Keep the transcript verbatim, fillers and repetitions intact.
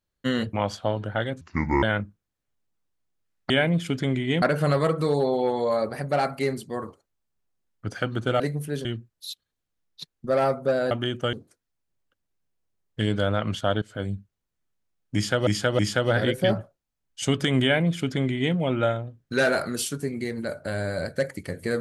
امم. مع اصحابي حاجات كده يعني. يعني شوتينج جيم. عارف انا برضو بحب العب جيمز برضو. بتحب تلعب ليج اوف ليجندز. ايه؟ بلعب. بتلعب ايه طيب؟ ايه ده؟ لا مش عارفها دي. دي شبه دي شبه دي مش شبه ايه كده؟ عارفها. شوتينج يعني شوتينج جيم ولا؟ لا لا، مش شوتنج جيم، لا آه تكتيكال كده.